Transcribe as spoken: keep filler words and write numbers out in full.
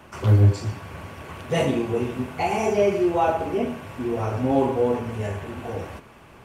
Then you will, as as you are present, you are more more near to God.